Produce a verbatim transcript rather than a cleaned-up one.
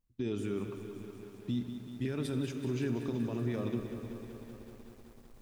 de yazıyorum. Bir, bir ara sen de şu projeye bakalım, bana bir yardım